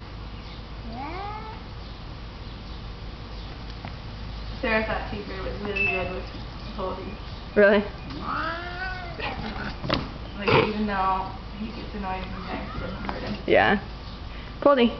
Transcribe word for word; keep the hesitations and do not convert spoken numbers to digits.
Yeah. Sarah thought Tigger was really good with Goldie. Really? Like, even though he gets annoyed sometimes, he doesn't hurt him. Yeah. Goldie.